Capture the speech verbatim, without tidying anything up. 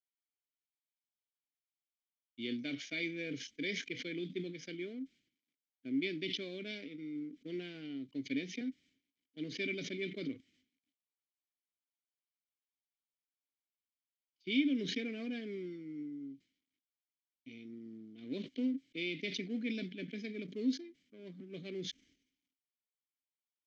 Y el Darksiders tres, que fue el último que salió, también. De hecho, ahora en una conferencia anunciaron la salida del cuatro. Sí, lo anunciaron ahora en, en agosto. Eh, T H Q, que es la, la empresa que los produce, los, los anunció.